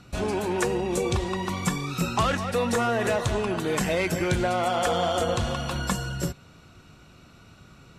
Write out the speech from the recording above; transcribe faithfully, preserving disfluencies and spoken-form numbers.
और तुम्हारा खून है गुलाब।